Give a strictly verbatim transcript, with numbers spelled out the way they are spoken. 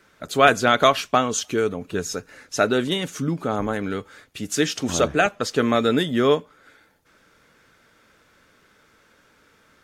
Tu vois, elle dit encore « je pense que », donc ça, ça devient flou quand même, là. Puis tu sais, je trouve ouais. ça plate parce qu'à un moment donné, il y a...